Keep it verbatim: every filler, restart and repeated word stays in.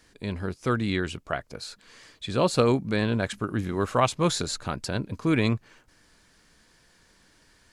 in her thirty years of practice. She's also been an expert reviewer for Osmosis content, including